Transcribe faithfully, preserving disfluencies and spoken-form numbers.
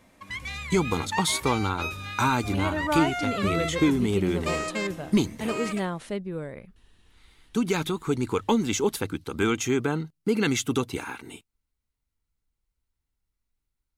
Jobban az asztalnál, ágynál, képeknél és hőmérőnél, mindennél. Tudjátok, hogy mikor Andris ott feküdt a bölcsőben, még nem is tudott járni.